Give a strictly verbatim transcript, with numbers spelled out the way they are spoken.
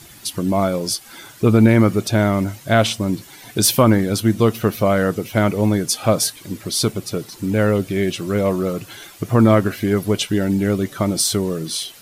for miles, though the name of the town, Ashland, is funny, as we looked for fire but found only its husk and precipitate, narrow-gauge railroad, the pornography of which we are nearly connoisseurs.